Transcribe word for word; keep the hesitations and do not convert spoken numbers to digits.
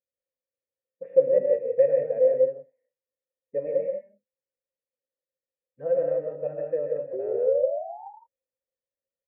Espero mi tarea. Yo miré. No, no, no, son solamente dos temporadas.